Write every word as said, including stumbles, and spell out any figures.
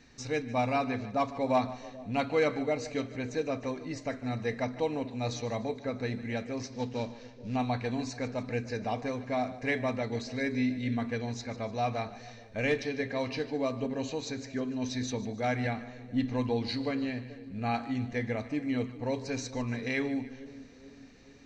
Средба Радев-Давкова, на која бугарскиот претседател истакна дека тонот на соработката и пријателството на македонската претседателка треба да го следи и македонската влада, рече дека очекува добрососедски односи со Бугарија и продолжување на интегративниот процес кон Е У